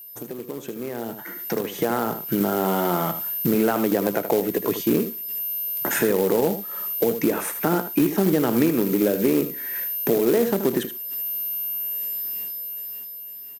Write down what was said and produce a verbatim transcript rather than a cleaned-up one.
τέλος πάντων σε μια τροχιά να μιλάμε για μετα-COVID εποχή, θεωρώ ότι αυτά ήρθαν για να μείνουν. Δηλαδή πολλές από τις